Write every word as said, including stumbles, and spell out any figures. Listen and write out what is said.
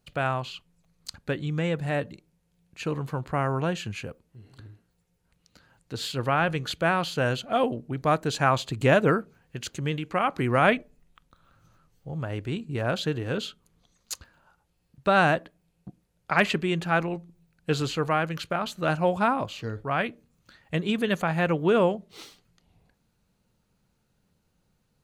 spouse, but you may have had children from a prior relationship. Mm-hmm. The surviving spouse says, oh, we bought this house together. It's community property, right? Well, maybe. Yes, it is. But I should be entitled as a surviving spouse to that whole house, sure. right? And even if I had a will,